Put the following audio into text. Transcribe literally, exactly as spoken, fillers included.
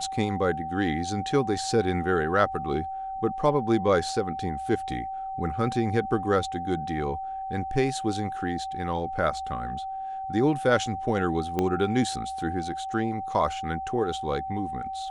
came by degrees until they set in very rapidly, but probably by seventeen fifty, when hunting had progressed a good deal and pace was increased in all pastimes, the old-fashioned pointer was voted a nuisance through his extreme caution and tortoise-like movements.